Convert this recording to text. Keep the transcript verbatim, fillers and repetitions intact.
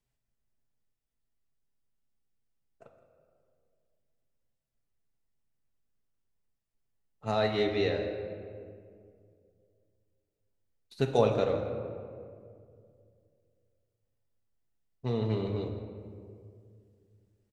हाँ ये भी है। उससे कॉल करो। हम्म हम्म हम्म।